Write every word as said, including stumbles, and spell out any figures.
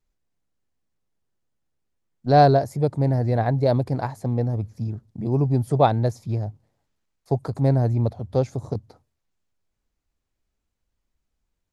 لا لا، سيبك منها دي، انا عندي اماكن احسن منها بكتير، بيقولوا بينصبوا على الناس فيها. فكك منها دي، ما تحطهاش في الخطة.